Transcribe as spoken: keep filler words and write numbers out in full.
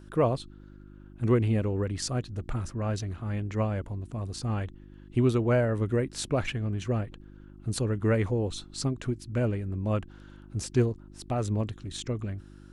grass, and when he had already sighted the path rising high and dry upon the farther side, he was aware of a great splashing on his right, and saw a grey horse sunk to its belly in the mud and still spasmodically struggling.